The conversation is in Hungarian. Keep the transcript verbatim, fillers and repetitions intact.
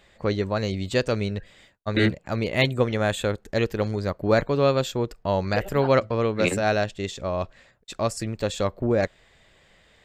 hogy van egy widget, amin, amin, hmm. ami egy gombnyomással elő tudom húzni a kú er kódolvasót, a metróval való beszállást, és, a, és azt, hogy mutassa a kú er